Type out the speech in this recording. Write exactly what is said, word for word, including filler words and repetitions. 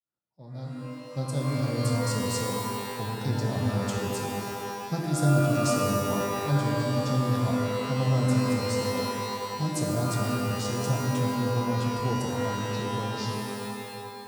哦，那那在遇到危险的时候，我们可以加快处置。那第三个就是社会化，安全机制建立好，它慢慢成长的时候，它怎么样从你的身上安全度慢慢去拓展到连接关系？